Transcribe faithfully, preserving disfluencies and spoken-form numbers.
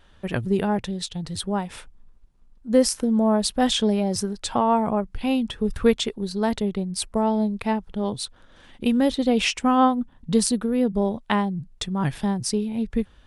of the artist and his wife. This the more especially as the tar or paint with which it was lettered in sprawling capitals emitted a strong, disagreeable, and, to my fancy, a